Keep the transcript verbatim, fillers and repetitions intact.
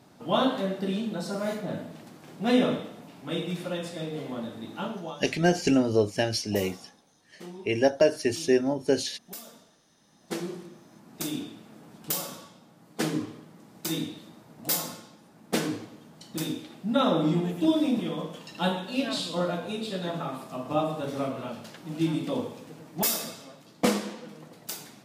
one and three nasa right hand. Ngayon, may difference kayo yung one and three. Ang one... أكنت تلمذ تمثليت إلا قد تسمو تش... two, three, one, two, three, one, two, three. Now, yung two ninyo, an inch or an inch and a half above the drum line. Hindi dito. One,